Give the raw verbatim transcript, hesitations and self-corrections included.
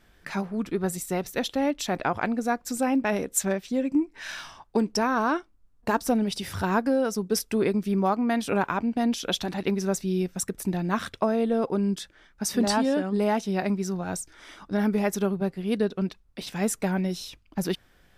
Kahoot über sich selbst erstellt, scheint auch angesagt zu sein bei Zwölfjährigen. Und da gab es dann nämlich die Frage, so bist du irgendwie Morgenmensch oder Abendmensch? Da stand halt irgendwie sowas wie, was gibt's in der Nachteule und was für ein Lerche. Tier? Lerche, ja, irgendwie sowas. Und dann haben wir halt so darüber geredet und ich weiß gar nicht, also ich